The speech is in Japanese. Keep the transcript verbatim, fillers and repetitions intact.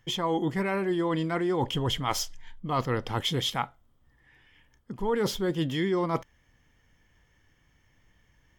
注射を受けられるようになるよう希望します。バートレット博士でした。考慮すべき重要な